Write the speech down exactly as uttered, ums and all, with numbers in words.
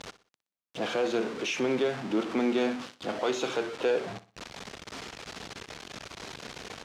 Ә хәзер өч меңгә, дүрт меңгә, ә кайсы хәтта